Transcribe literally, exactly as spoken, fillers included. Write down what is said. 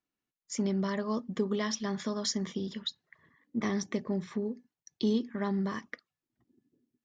Sin embargo, Douglas lanzó dos sencillos: "Dance the Kung Fu" y "Run Back".